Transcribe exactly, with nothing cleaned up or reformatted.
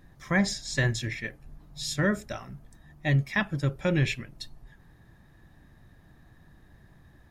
press censorship, serfdom, and capital punishment.